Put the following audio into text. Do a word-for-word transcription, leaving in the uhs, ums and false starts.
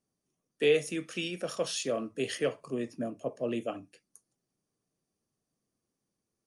Beth yw prif achosion beichiogrwydd mewn pobl ifanc?